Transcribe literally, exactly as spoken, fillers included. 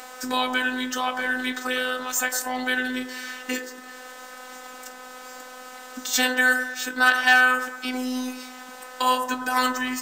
Draw better than me, draw better than me, play my saxophone better than me. It, gender should not have any of the boundaries